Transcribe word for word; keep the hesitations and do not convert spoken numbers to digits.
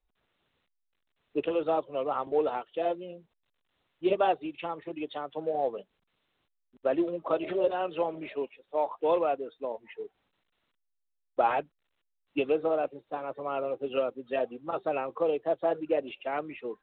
دو تا وزارت خونه رو هم ملحق کردیم، یه وزیر کم شد، یه چند تا معاون، ولی اون کاری که باید انجام میشد که ساختار باید اصلاح میشد. بعد یه وزارت صنعت و معدن و تجارت جدید مثلا کارهای تصدیگریش کم میشد،